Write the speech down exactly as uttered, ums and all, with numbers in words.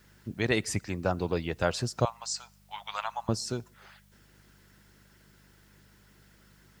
veri eksikliğinden dolayı yetersiz kalması, uygulanamaması